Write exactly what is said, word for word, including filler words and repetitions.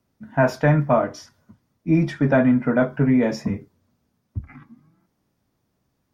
Has ten parts, each with an introductory essay.